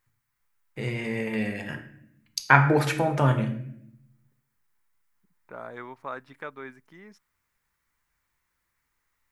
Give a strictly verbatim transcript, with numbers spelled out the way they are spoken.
É, aborto espontâneo. Tá, eu vou falar dica dois aqui.